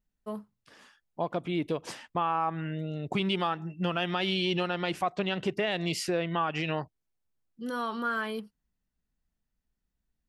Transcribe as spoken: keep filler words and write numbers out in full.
Ho capito. Ma mh, quindi ma non hai mai, non hai mai fatto neanche tennis, immagino. No, mai.